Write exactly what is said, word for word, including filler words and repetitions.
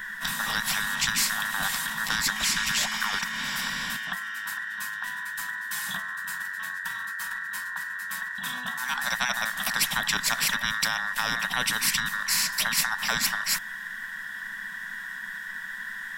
Projects actually been done by undergraduate students, placing placements.